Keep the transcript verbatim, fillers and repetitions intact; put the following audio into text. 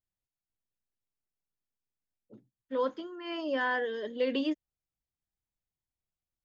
Clothing में यार, ladies.